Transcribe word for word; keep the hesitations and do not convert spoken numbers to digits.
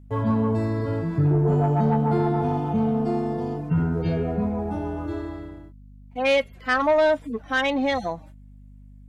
Hey, it's Pamela from Pine Hill.